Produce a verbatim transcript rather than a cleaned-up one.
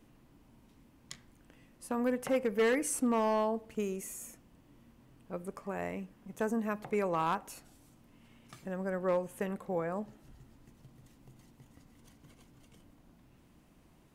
So I'm going to take a very small piece of the clay. It doesn't have to be a lot. And I'm going to roll a thin coil.